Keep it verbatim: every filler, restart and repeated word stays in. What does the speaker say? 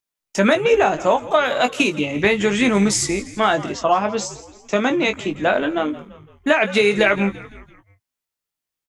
تمني لا اتوقع اكيد يعني بين جورجينيو وميسي ما ادري صراحه، بس تمني اكيد لا، لانه لاعب جيد لاعب